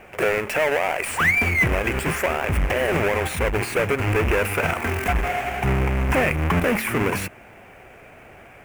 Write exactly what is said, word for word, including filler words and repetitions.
The Intel Life, ninety-two point five and one oh seven point seven Big F M. Hey, thanks for listening.